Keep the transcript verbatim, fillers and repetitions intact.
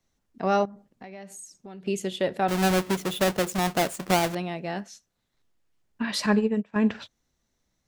Well, I guess one piece of shit found another piece of shit. That's not that surprising, I guess. Gosh, how do you even find